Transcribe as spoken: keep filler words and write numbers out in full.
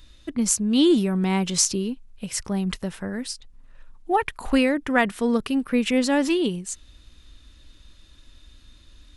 "Goodness me, your majesty," exclaimed the first. "What queer, dreadful-looking creatures are these?"